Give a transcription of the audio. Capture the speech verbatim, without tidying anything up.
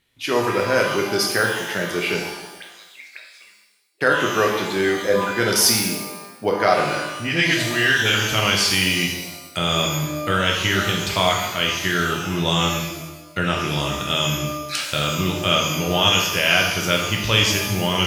you over the head with this character transition. Character growth to do, and you're going to see what got him there. Do you think it's weird that every time I see, um, or I hear him talk, I hear Mulan, or not Mulan, um, uh, uh, Moana's dad, because he plays Moana's